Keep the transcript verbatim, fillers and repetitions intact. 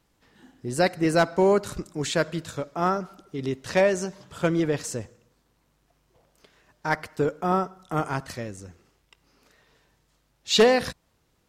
Les Actes des Apôtres au chapitre un et les treize premiers versets. Acte un, un à treize. Chers,